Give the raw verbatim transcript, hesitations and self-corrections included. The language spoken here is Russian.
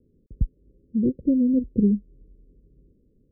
Буква номер три.